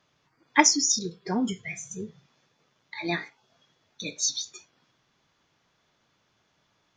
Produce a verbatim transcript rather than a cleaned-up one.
associe le temps du passé à la négativité.